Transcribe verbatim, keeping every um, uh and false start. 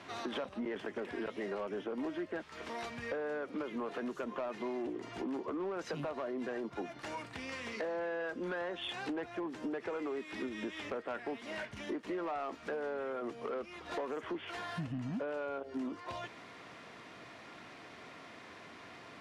já tinha esta canção, já tinha gravado esta música, uh, mas não a tenho cantado, não, não a cantava ainda em público. Uh, mas naquele, naquela noite desse espetáculo eu tinha lá uh, uh, fotógrafos. Uhum. Uh,